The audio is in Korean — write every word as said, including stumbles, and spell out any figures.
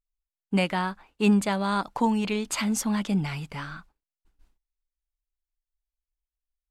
내가 인자와 공의를 찬송하겠나이다.